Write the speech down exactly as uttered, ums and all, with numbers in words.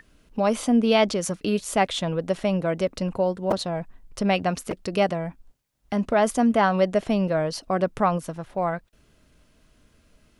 Moisten the edges of each section with the finger dipped in cold water to make them stick together, and press them down with the fingers or the prongs of a fork.